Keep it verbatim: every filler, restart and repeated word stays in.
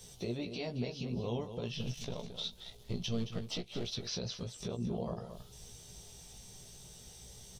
They began making lower-budget films, enjoying particular success with film noir.